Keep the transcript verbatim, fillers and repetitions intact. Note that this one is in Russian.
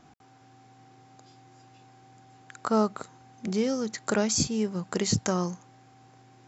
как делать красиво кристалл